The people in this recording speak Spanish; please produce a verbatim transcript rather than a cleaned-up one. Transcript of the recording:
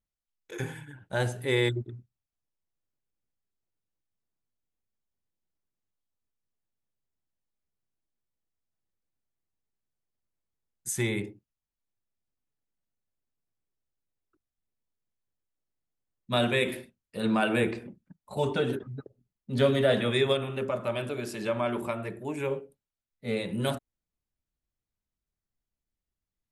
As- eh, sí, Malbec, el Malbec. Justo yo, yo, mira, yo vivo en un departamento que se llama Luján de Cuyo. Eh, no